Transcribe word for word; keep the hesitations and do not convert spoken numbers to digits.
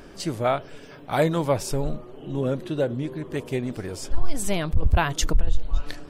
ativar a inovação no âmbito da micro e pequena empresa. Dá um exemplo prático para a gente.